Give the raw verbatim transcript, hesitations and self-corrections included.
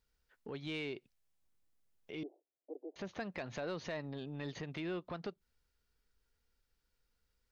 Oye, eh, ¿por qué estás tan cansado? O sea, en el, en el sentido, ¿cuánto